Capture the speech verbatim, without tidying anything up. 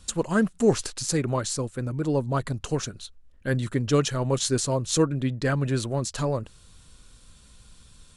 That's what I'm forced to say to myself in the middle of my contortions. And you can judge how much this uncertainty damages one's talent.